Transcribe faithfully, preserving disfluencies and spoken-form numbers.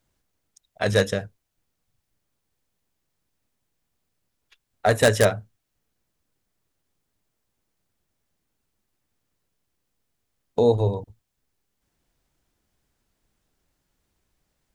अच्छा अच्छा। अच्छा अच्छा। ओहो।